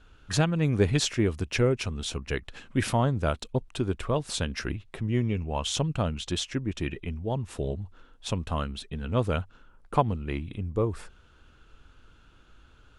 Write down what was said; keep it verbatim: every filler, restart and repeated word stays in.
Examining the history of the Church on the subject, we find that up to the twelfth century, communion was sometimes distributed in one form, sometimes in another, commonly in both.